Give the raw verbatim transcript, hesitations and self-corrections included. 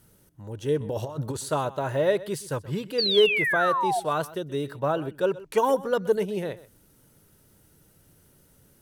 मुझे बहुत गुस्सा आता है कि सभी के लिए किफ़ायती स्वास्थ्य देखभाल विकल्प क्यों उपलब्ध नहीं हैं।